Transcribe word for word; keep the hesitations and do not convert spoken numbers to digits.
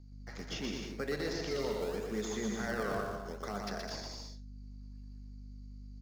achieve, but it is scalable if we assume hierarchical context.